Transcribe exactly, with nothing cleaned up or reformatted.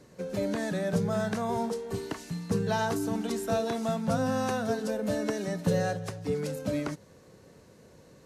Mi primer hermano, la sonrisa de mamá al verme deletrear y mis